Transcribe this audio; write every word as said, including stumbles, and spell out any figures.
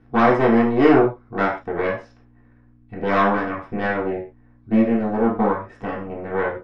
Wiser than you, laughed the rest, and they all went off merrily, leaving the little boy standing in the road.